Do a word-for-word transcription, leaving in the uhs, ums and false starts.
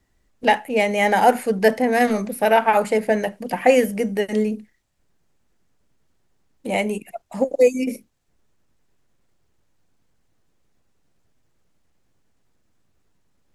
لا يعني انا ارفض ده تماما بصراحة، وشايفة انك متحيز جدا ليه. يعني هو إيه؟